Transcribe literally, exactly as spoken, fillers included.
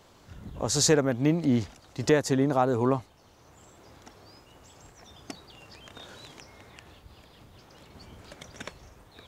Og så sætter man den ind i de dertil indrettede huller.